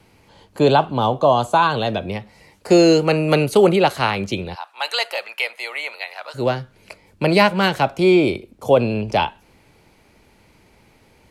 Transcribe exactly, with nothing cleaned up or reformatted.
คือรับเหมาก่อสร้างอะไรแบบนี้คือมันมันสู้ที่ราคาจริงๆนะครับมันก็เลยเกิดเป็นเกม theory เหมือนกันครับก็คือว่ามันยากมากครับที่คนจะ